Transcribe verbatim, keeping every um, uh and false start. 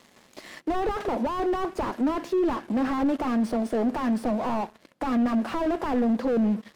นายรักบอกว่านอกจากหน้าที่หลักนะคะในการส่งเสริมการส่งออกการนำเข้าและการลงทุน